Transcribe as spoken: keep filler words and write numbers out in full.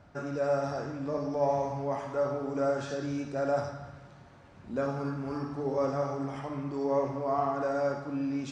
لا إله إلا الله وحده لا شريك له له الملك وله الحمد وهو على كل شيء